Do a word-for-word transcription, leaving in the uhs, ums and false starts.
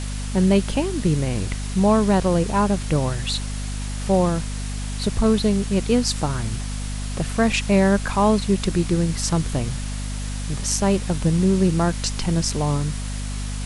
and they can be made more readily out of doors. For, supposing it is fine, the fresh air calls you to be doing something, and the sight of the newly marked tennis lawn,